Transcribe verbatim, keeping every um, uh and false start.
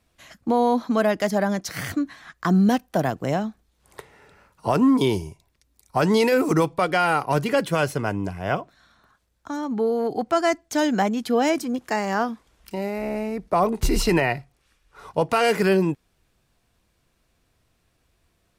뭐 뭐랄까 저랑은 참 안 맞더라고요. 언니, 언니는 우리 오빠가 어디가 좋아서 만나요? 아, 뭐 오빠가 절 많이 좋아해 주니까요. 에이, 뻥치시네. 오빠가 그러는